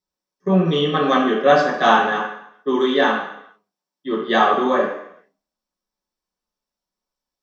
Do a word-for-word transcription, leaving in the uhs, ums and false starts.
พรุ่งนี้มันวันหยุดราชการนะ รู้รึยัง หยุดยาวด้วย